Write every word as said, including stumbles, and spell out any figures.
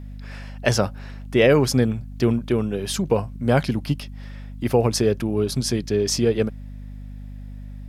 Altså, det er jo sådan en, det er jo en, det er jo en super mærkelig logik i forhold til, at du sådan set uh, siger, jamen,